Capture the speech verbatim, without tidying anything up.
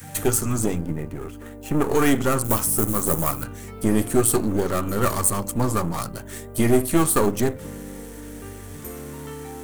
başkasını zengin ediyoruz. Şimdi orayı biraz bastırma zamanı. Gerekiyorsa uyaranları azaltma zamanı. Gerekiyorsa o cep